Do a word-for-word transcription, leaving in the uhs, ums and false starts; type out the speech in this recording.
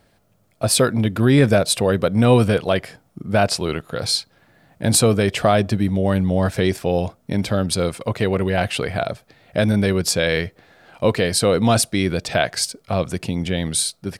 a certain degree of that story, but know that like that's ludicrous. And so they tried to be more and more faithful in terms of, okay, what do we actually have? And then they would say, okay, so it must be the text of the King James, the